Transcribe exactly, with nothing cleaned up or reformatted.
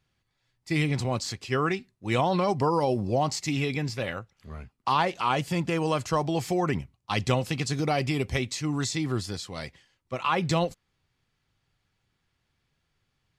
T. Higgins wants security. We all know Burrow wants T. Higgins there. Right. I, I think they will have trouble affording him. I don't think it's a good idea to pay two receivers this way, but I don't